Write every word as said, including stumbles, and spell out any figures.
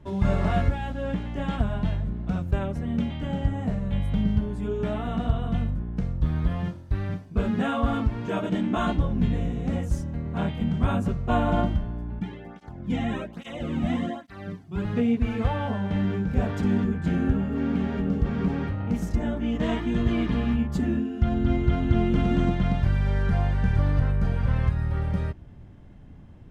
Well, I'd rather die a thousand deaths than lose your love. But now I'm driving in my loneliness. I can rise above, yeah I can. But baby, all you got to do is tell me that you leave me too.